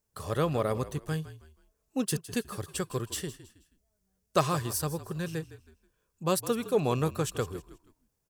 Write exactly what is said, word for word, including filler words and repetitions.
ଘର ମରାମତି ପାଇଁ ମୁଁ ଯେତେ ଖର୍ଚ୍ଚ କରୁଛି, ତାହା ହିସାବକୁ ନେଲେ ବାସ୍ତବିକ ମନକଷ୍ଟ ହୁଏ।